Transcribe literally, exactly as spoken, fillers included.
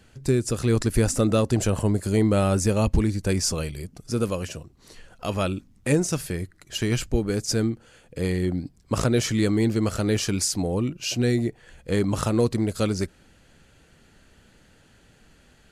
צריך להיות לפי הסטנדרטים שאנחנו מכירים בזירה הפוליטית הישראלית, זה דבר ראשון. אבל אין ספק שיש פה בעצם אה, מחנה של ימין ומחנה של שמאל, שני אה, מחנות, אם נקרא לזה,